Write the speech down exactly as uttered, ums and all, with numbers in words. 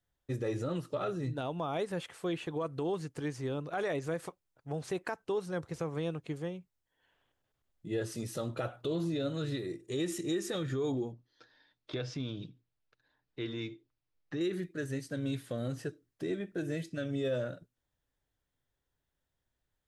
dez anos quase? Não mais, acho que foi, chegou a doze, treze anos. Aliás, vai, fa- vão ser quatorze, né? Porque só vem ano que vem. E assim, são quatorze anos de. Esse, esse é um jogo que, assim, ele teve presente na minha infância, teve presente na minha,